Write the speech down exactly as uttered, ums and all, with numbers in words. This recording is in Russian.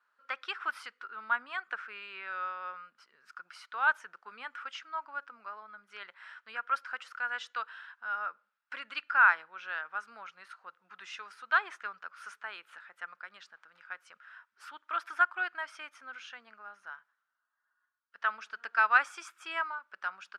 Таких вот ситу- моментов и э, как бы ситуаций, документов очень много в этом уголовном деле. Но я просто хочу сказать, что э, предрекая уже возможный исход будущего суда, если он так состоится, хотя мы, конечно, этого не хотим, суд просто закроет на все эти нарушения глаза. Потому что такова система, потому что